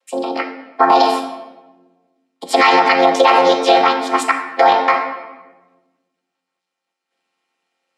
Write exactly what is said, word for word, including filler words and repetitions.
積んでいた。問題です。いちまいの紙を切らずにじゅうまいにしました。どうやったら